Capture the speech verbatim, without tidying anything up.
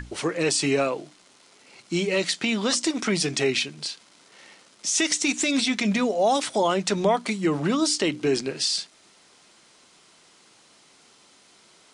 for S E O. E X P listing presentations. sixty things you can do offline to market your real estate business.